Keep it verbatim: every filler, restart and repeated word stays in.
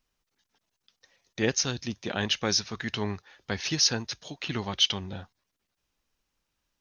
Derzeit liegt die Einspeisevergütung bei vier Cent pro Kilowattstunde.